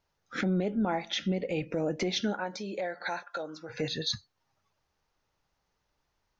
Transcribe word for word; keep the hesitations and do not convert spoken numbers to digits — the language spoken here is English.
From mid-March, mid-April additional anti-aircraft guns were fitted.